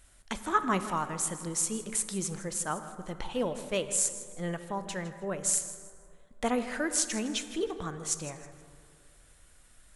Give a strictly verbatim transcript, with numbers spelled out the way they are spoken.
"I thought my father," said Lucy, excusing herself with a pale face and in a faltering voice, "that I heard strange feet upon the stair."